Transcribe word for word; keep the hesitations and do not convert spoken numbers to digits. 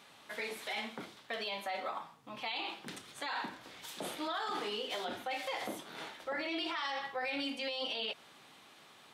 free spin for the inside roll, okay? So slowly, it looks like this. We're gonna be have we're gonna be doing a